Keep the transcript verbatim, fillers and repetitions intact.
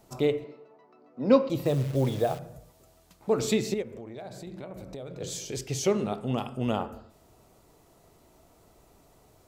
que no quizá en puridad. Bueno, sí, sí, en puridad, sí, claro, efectivamente. Es, es que son una, una, una